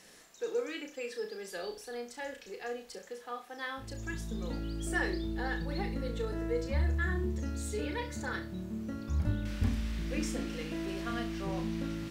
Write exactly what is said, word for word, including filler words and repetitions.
But we're really pleased with the results, and in total it only took us half an hour to press them all. So, uh, we hope you've enjoyed the video, and see you next time. Recently, the Hydro